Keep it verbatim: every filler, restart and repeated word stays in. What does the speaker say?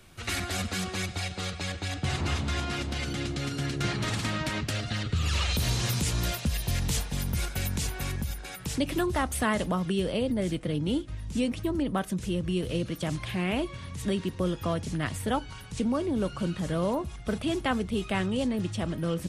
ในขนมกาบทรายរបស់ วี โอ เอ នៅរាត្រីនេះយើងខ្ញុំមានបទសម្ភាសន៍ วี โอ เอ ប្រចាំខែស្ដីពីពលករចំណាក់ស្រុកជាមួយនឹងលោកខុនថារ៉ូប្រធានកម្មវិធីការងារនៃវិជ្ជាមណ្ឌល